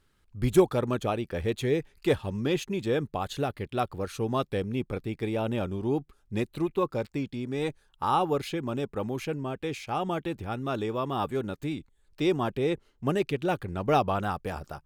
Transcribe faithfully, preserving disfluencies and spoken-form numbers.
બીજો કર્મચારી કહે છે કે, હંમેશની જેમ પાછલા કેટલાક વર્ષોમાં તેમની પ્રતિક્રિયાને અનુરૂપ નેતૃત્વ કરતી ટીમે આ વર્ષે મને પ્રમોશન માટે શા માટે ધ્યાનમાં લેવામાં આવ્યો નથી તે માટે મને કેટલાક નબળાં બહાનાં આપ્યાં હતાં.